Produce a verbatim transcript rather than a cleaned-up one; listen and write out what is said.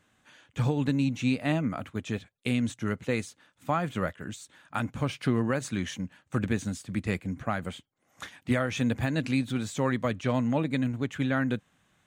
to hold an E G M at which it aims to replace five directors and push through a resolution for the business to be taken private. The Irish Independent leads with a story by John Mulligan in which we learned that